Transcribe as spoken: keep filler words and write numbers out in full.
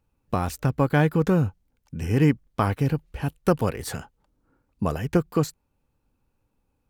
Pasta पकाएको त धेरै पाकेर फ्यात्त परेछ। मलाई त कस्तो